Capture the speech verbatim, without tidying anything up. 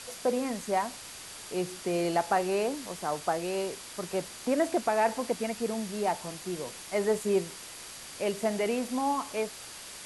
experiencia, este, la pagué, o sea, o pagué, porque tienes que pagar porque tiene que ir un guía contigo. Es decir, el senderismo es